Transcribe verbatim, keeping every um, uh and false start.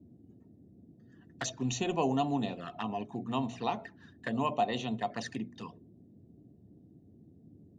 Es conserva una moneda amb el cognom Flac que no apareix en cap escriptor.